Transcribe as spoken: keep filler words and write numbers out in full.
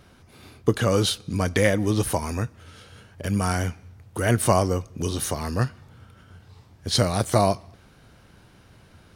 because my dad was a farmer and my grandfather was a farmer. And so I thought,